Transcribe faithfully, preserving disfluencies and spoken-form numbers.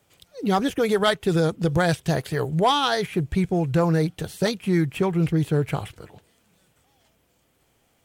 You know, I'm just going to get right to the, the brass tacks here. Why should people donate to Saint Jude Children's Research Hospital?